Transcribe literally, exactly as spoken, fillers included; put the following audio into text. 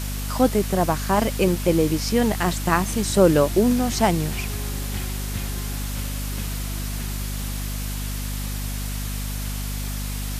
Dejó de trabajar en televisión hasta hace solo unos años.